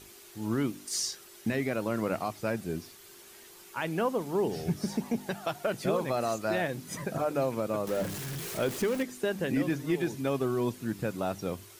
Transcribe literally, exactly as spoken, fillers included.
Roots. Now you got to learn what an offsides is. I know the rules. I don't know about all that. I don't know about all that. Uh, to an extent, I know you just the rules. You just know the rules through Ted Lasso.